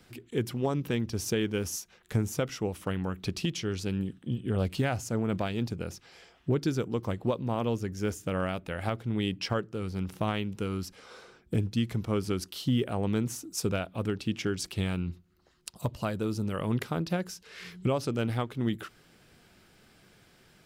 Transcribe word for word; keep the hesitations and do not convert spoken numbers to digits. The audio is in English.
It's one thing to say this conceptual framework to teachers and you're like, yes, I want to buy into this. What does it look like? What models exist that are out there? How can we chart those and find those and decompose those key elements so that other teachers can apply those in their own context? But also then how can we